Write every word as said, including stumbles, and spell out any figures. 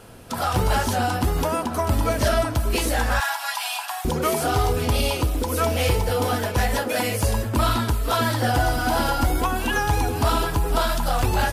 Compassion, more compassion. Peace and harmony is all we need to make the world a better place. More, more love.